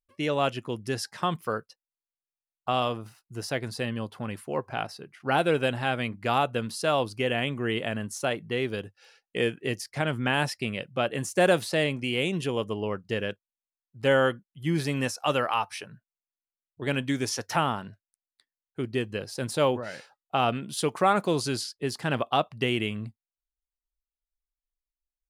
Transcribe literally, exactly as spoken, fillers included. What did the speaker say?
theological discomfort of the Second Samuel twenty-four passage. Rather than having God themselves get angry and incite David, it, it's kind of masking it. But instead of saying the angel of the Lord did it, they're using this other option. We're going to do the Satan who did this. And so, right. um, so Chronicles is is kind of updating